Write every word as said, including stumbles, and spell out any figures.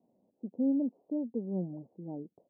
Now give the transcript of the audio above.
She came and filled the room with light.